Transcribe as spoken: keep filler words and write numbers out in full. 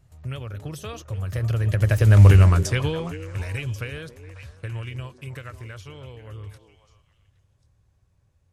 Nuevos recursos, como el Centro de Interpretación del Molino Manchego, el Erenfest, el Molino Inca Garcilaso o el